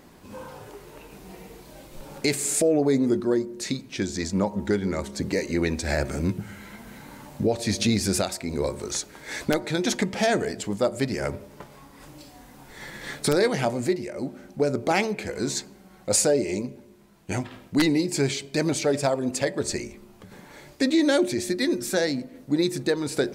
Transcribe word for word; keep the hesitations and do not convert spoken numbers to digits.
If following the great teachers is not good enough to get you into heaven, what is Jesus asking of us? Now, can I just compare it with that video? So there we have a video where the bankers are saying, you know, we need to demonstrate our integrity. Did you notice it didn't say we need to demonstrate